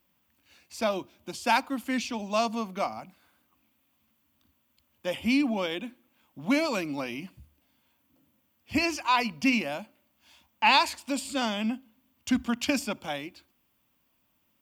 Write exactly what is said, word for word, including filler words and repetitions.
So the sacrificial love of God, that he would willingly, his idea, ask the Son to participate